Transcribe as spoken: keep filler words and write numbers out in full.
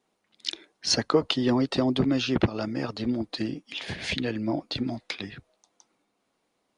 Sa coque ayant été endommagée par la mer démontée, il fut finalement démantelé.